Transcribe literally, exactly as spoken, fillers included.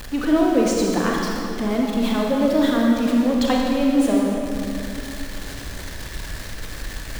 You can always do that. Then he held the little hand even more tightly in his own.